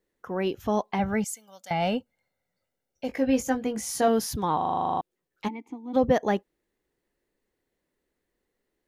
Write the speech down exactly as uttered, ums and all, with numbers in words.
grateful every single day. It could be something so small. And it's a little bit like